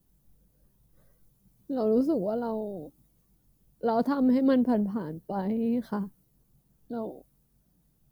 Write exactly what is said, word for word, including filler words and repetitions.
เรารู้สึกว่าเราเราทำให้มันผ่านๆไปค่ะเรา